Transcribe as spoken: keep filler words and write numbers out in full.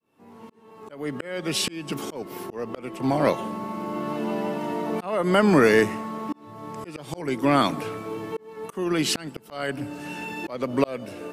that we bear the seeds of hope for a better tomorrow. Our memory is a holy ground, cruelly sanctified by the blood